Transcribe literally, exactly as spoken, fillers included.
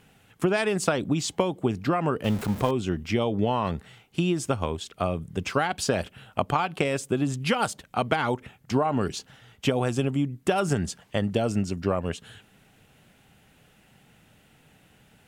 For that insight, we spoke with drummer and composer Joe Wong. He is the host of The Trap Set, a podcast that is just about drummers. Joe has interviewed dozens and dozens of drummers.